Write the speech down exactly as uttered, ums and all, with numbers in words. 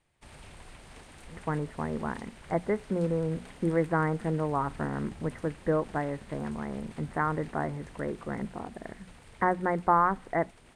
twenty twenty-one. At this meeting, he resigned from the law firm, which was built by his family and founded by his great-grandfather. As my boss at